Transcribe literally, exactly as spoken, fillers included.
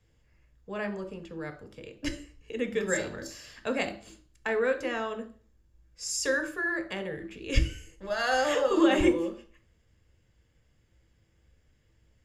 what I'm looking to replicate in a good Great. summer. Okay, I wrote down surfer energy. Whoa! Like,